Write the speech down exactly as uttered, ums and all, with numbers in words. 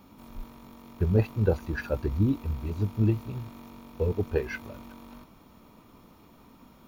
Wir möchten, dass die Strategie im Wesentlichen europäisch bleibt.